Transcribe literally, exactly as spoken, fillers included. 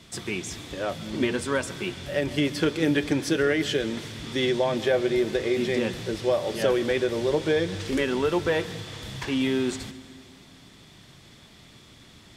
Recipes. Yeah. He made us a recipe. And he took into consideration the longevity of the aging as well. Yeah. So he made it a little big. He made it a little big. He used